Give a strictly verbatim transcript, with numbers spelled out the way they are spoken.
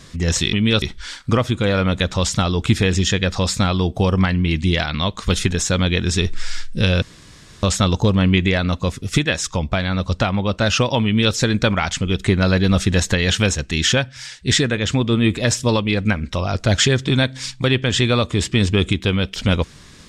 Mi miatt grafikai elemeket használó, kifejezéseket használó kormánymédiának, vagy Fidesz-szel megegyező használó kormánymédiának, a Fidesz kampányának a támogatása, ami miatt szerintem rács mögött kéne legyen a Fidesz teljes vezetése, és érdekes módon ők ezt valamiért nem találták sértőnek, vagy éppenséggel a közpénzből kitömött meg a